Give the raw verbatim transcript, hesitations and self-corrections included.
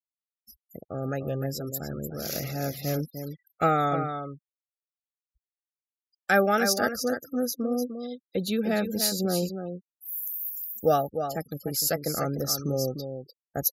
Oh my goodness, I'm finally glad I have him. Um, I want to start collecting this mold. I do have, this is my, well, technically second on this mold. That's